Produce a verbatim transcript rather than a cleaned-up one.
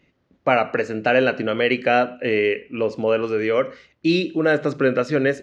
para presentar en Latinoamérica eh, los modelos de Dior. Y una de estas presentaciones